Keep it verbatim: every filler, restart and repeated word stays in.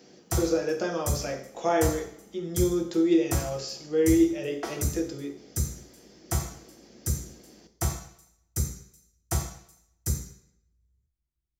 because at that time I was like quite new to it and I was very addicted to it.